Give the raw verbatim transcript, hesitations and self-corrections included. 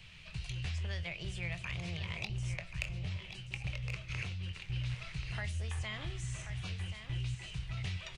so that they're easier to find in the end. Parsley stems.